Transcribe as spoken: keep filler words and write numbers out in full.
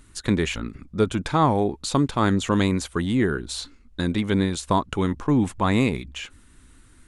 condition, the tutao sometimes remains for years and even is thought to improve by age.